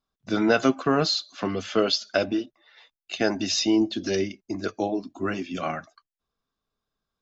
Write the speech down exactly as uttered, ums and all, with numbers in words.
The nethercross from the first abbey can be seen today in the old graveyard.